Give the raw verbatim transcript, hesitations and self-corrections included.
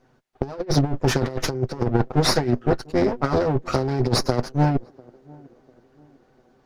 Morris był posiadaczem torby kusej i płytkiej, ale upchanej dostatnio